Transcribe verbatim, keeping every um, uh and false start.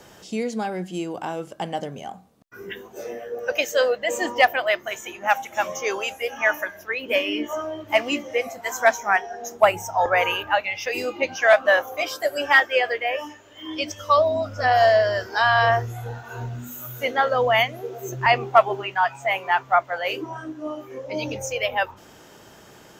Here's my review of Another Meal. Okay, so this is definitely a place that you have to come to. We've been here for three days, and we've been to this restaurant twice already. I'm going to show you a picture of the fish that we had the other day. It's called uh, La Sinaloense. I'm probably not saying that properly. As you can see, they have